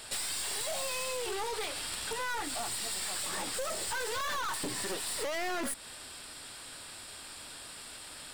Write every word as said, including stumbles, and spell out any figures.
Hey, hold it. Come on. Oh, oh, no. Ew, it's